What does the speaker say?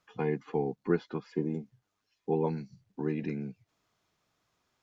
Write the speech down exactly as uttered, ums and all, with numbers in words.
Played for Bristol City, Fulham, Reading.